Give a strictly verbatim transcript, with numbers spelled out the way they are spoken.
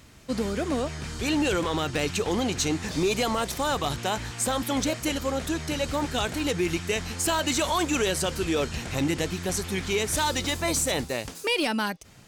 Bu doğru mu? Bilmiyorum ama belki onun için MediaMarkt Feuerbach'ta Samsung cep telefonu Türk Telekom kartı ile birlikte sadece on euroya satılıyor. Hem de dakikası Türkiye'ye sadece beş sente. MediaMarkt.